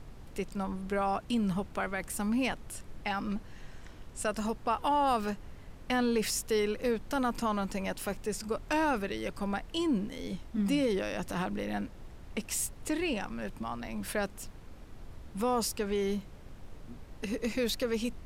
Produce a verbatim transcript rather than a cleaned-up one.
riktigt någon bra inhopparverksamhet än. Så att hoppa av en livsstil utan att ha någonting att faktiskt gå över i och komma in i, mm. det gör ju att det här blir en extrem utmaning. För att vad ska vi, hur ska vi hitta